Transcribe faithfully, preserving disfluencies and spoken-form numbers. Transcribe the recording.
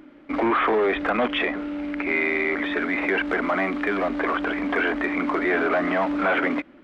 Incluso esta noche, que el servicio es permanente durante los trescientos sesenta y cinco días del año, las veinticuatro